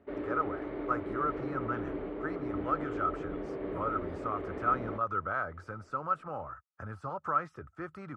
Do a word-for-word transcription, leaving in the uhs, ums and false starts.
Getaway, like European linen, premium luggage options, buttery soft Italian leather bags, and so much more. And it's all priced at fifty to